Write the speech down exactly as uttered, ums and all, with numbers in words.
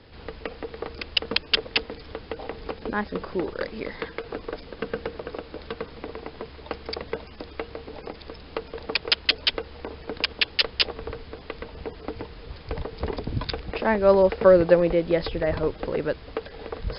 Nice and cool right here. Try and go a little further than we did yesterday, hopefully, but